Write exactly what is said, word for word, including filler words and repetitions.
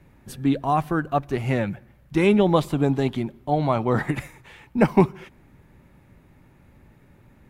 be offered up to him. Daniel must have been thinking, oh my word, no.